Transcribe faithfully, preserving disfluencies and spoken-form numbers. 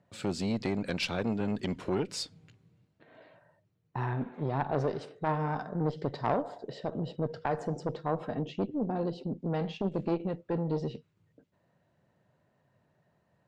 für Sie den entscheidenden Impuls? Ähm, ja, also ich war nicht getauft. Ich habe mich mit dreizehn zur Taufe entschieden, weil ich Menschen begegnet bin, die sich